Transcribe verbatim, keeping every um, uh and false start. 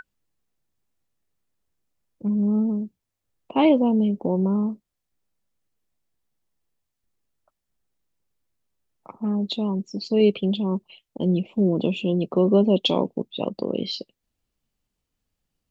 嗯，他也在美国吗？啊，这样子，所以平常，呃，你父母就是你哥哥在照顾比较多一些。